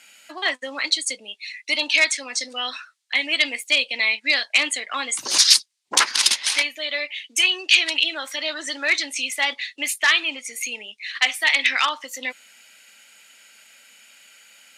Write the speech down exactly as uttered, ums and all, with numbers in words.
was and what interested me. Didn't care too much, and well, I made a mistake, and I real answered honestly. Days later, ding, came an email, said it was an emergency, said Miss Stein needed to see me. I sat in her office, and her